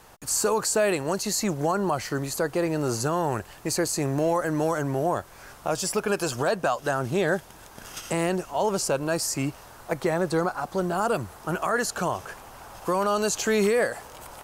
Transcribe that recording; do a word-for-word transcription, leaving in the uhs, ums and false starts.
It's so exciting. Once you see one mushroom, you start getting in the zone. You start seeing more and more and more. I was just looking at this red belt down here, and all of a sudden I see a Ganoderma applanatum, an artist conch, growing on this tree here.